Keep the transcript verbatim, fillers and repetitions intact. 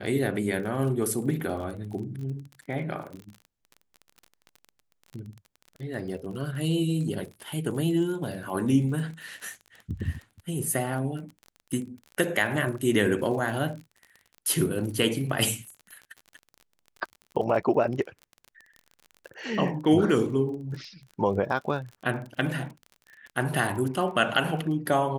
Ý là bây giờ nó vô showbiz rồi nên cũng khác rồi. Ừ. Ý là giờ tụi nó thấy giờ thấy tụi mấy đứa mà hội liêm á, thấy sao á, thì tất cả mấy anh kia đều được bỏ qua hết, trừ anh trai chín bảy Không ai cứu anh chứ. không cứu được luôn. Mọi người ác quá. Anh anh thà anh thà nuôi tóc mà anh không nuôi con.